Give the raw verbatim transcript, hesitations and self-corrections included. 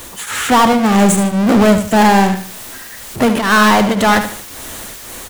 fraternizing with uh, the guy, the dark